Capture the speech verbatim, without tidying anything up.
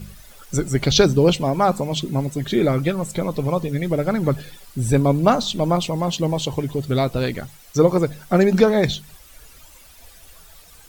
זה, זה קשה, זה דורש מאמץ, ממש מאמץ רגשי, לארגן מסקנות, תובנות, עניינים, בלגנים, אבל זה ממש, ממש, ממש לא מה שיכול לקרות בלהט הרגע. זה לא כזה, אני מתגרש.